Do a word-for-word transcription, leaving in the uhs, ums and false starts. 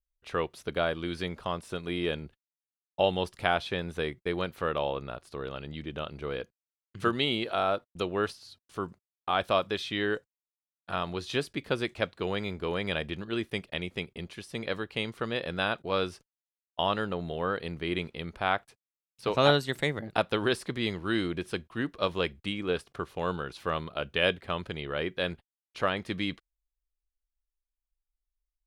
tropes. The guy losing constantly and almost cash-ins. They they went for it all in that storyline, and you did not enjoy it. Mm-hmm. For me, uh, the worst for I thought this year um, was just because it kept going and going, and I didn't really think anything interesting ever came from it, and that was Honor No More invading Impact. So I thought that was your favorite. At the risk of being rude, it's a group of like D-list performers from a dead company, right? And trying to be